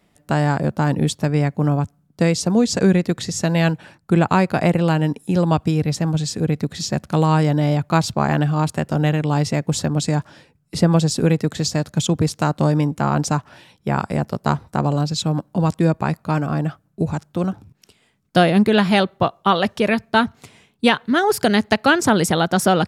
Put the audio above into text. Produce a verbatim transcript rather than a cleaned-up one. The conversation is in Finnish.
ja jotain ystäviä, kun ovat töissä muissa yrityksissä, niin on kyllä aika erilainen ilmapiiri semmoisissa yrityksissä, jotka laajenee ja kasvaa ja ne haasteet on erilaisia kuin semmoisia semmoisissa yrityksissä, jotka supistaa toimintaansa ja, ja tota, tavallaan se oma työpaikka on aina uhattuna. Toi on kyllä helppo allekirjoittaa. Ja mä uskon, että kansallisella tasolla